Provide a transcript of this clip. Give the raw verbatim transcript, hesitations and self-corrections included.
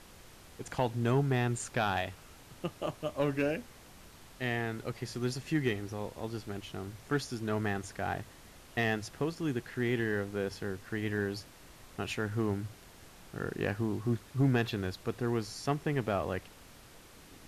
It's called No Man's Sky. Okay. And, okay, so there's a few games. I'll, I'll just mention them. First is No Man's Sky. And supposedly the creator of this, or creators, not sure whom, or, yeah, who, who, who mentioned this, but there was something about, like,